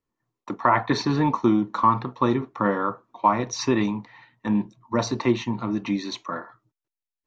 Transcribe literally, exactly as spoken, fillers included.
The practices include contemplative prayer, quiet sitting, and recitation of the Jesus Prayer.